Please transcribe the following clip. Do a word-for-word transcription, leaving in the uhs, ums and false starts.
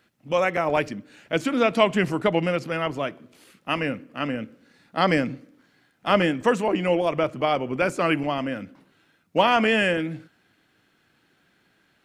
Well, that guy liked him. As soon as I talked to him for a couple of minutes, man, I was like, I'm in, I'm in, I'm in, I'm in. First of all, you know a lot about the Bible, but that's not even why I'm in. Why I'm in